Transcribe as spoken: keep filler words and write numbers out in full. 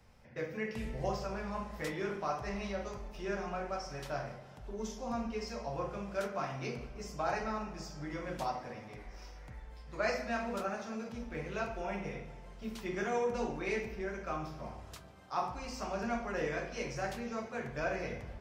Definitely बहुत समय हम फेलियर पाते हैं या तो फियर हमारे पास रहता है, तो उसको हम कैसे ओवरकम कर पाएंगे इस बारे में हम इस वीडियो में बात करेंगे। तो गाइस मैं आपको बताना चाहूंगा कि पहला पॉइंट है कि figure out the where fear comes from. आपको ये समझना पड़ेगा कि एग्जैक्टली जो आपका डर है